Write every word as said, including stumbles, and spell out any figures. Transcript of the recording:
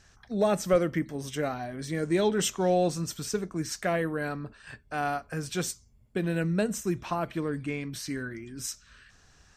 lots of other people's jives. You know, the Elder Scrolls and specifically Skyrim uh, has just been an immensely popular game series.